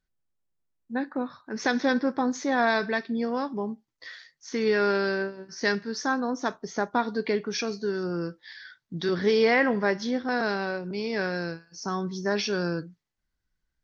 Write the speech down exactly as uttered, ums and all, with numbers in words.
D'accord. Ça me fait un peu penser à Black Mirror. Bon, c'est euh, c'est un peu ça, non? Ça, ça part de quelque chose de, de réel, on va dire, euh, mais euh, ça envisage euh,